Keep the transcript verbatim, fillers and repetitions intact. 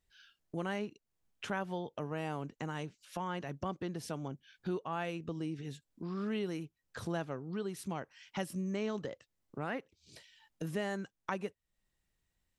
when I travel around and I find I bump into someone who I believe is really clever, really smart, has nailed it, right? Then I get